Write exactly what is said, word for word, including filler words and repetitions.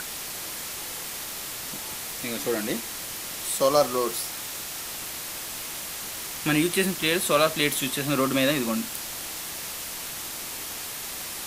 ఇంకా చూడండి solar roads మనం యూజ్ చేసిన ప్లేట్స్ సోలార్ ప్లేట్స్ యూజ్ చేసిన రోడ్డు మీద ఇదిగోండి